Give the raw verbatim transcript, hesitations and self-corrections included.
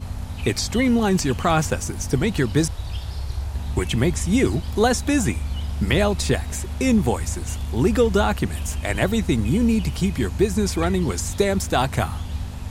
It streamlines your processes to make your business, which makes you less busy. Mail checks, invoices, legal documents, and everything you need to keep your business running with Stamps dot com.